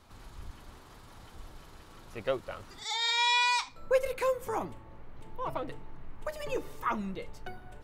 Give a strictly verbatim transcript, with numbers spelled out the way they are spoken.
Is a goat down? Where did it come from? Oh, I found it. What do you mean you found it?